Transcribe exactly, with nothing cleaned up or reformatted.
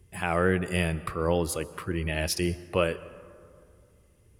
Howard and Pearl is like pretty nasty, but